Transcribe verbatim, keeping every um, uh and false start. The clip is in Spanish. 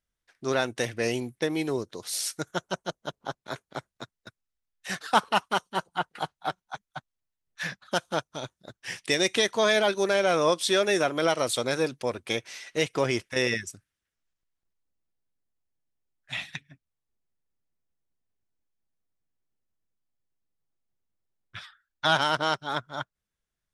durante veinte minutos. Tienes que escoger alguna de las dos opciones y darme las razones del por qué escogiste eso.